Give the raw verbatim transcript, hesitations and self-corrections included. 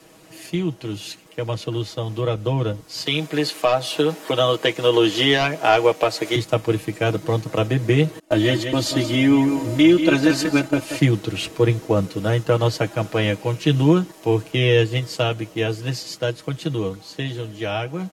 filtros, que é uma solução duradoura, simples, fácil. Com nanotecnologia, a água passa aqui, está purificada, pronta para beber. A gente conseguiu mil trezentos e cinquenta filtros por enquanto, né? Então a nossa campanha continua, porque a gente sabe que as necessidades continuam, sejam de água,